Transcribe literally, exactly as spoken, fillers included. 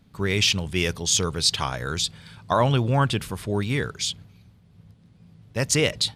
recreational vehicle service tires are only warranted for four years. That's it.